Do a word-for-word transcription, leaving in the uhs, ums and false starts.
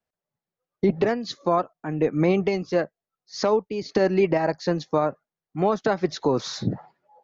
It runs for and maintains a southeasterly direction for most of its course.